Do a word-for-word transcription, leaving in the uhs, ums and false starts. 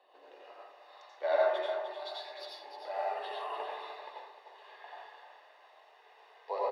Batteries.